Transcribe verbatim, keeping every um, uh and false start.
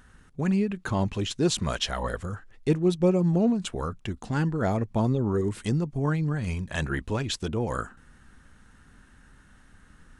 When he had accomplished this much, however, it was but a moment's work to clamber out upon the roof in the pouring rain and replace the door.